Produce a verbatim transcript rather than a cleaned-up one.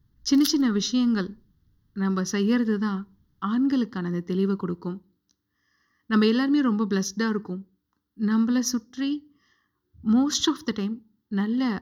சின்ன சின்ன விஷயங்கள் நம்ம செய்யறது தான் ஆண்களுக்கான அந்த தெளிவை கொடுக்கும். நம்ம எல்லாருமே ரொம்ப பிளஸ்டாக இருக்கும். நம்மளை சுற்றி மோஸ்ட் ஆஃப் த டைம் நல்ல